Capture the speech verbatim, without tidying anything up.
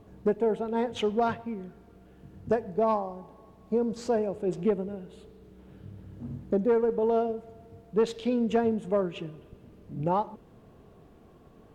that there's an answer right here that God Himself has given us. And dearly beloved, this King James Version, not